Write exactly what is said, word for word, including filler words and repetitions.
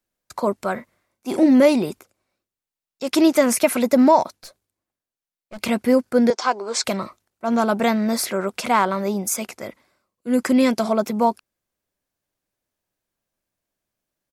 korpar. Det är omöjligt. Jag kan inte ens skaffa lite mat. Jag kröp ihop under taggbuskarna, bland alla brännässlor och krälande insekter. Och nu kunde jag inte hålla tillbaka.